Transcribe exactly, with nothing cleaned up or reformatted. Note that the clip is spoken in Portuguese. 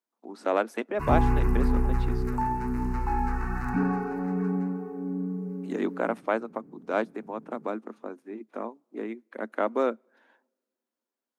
O salário sempre é baixo, né? Impressionante isso, né? E aí o cara faz a faculdade, tem maior trabalho para fazer e tal, e aí acaba